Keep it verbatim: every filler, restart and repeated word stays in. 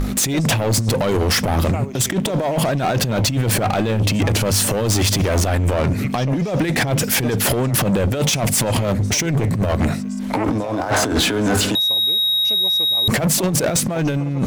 zehntausend Euro sparen. Es gibt aber auch eine Alternative für alle, die etwas vorsichtiger sein wollen. Einen Überblick hat Philipp Frohn von der Wirtschaftswoche. Schönen guten Morgen. Guten Morgen, Axel. Schön, dass ich... Kannst du uns erstmal einen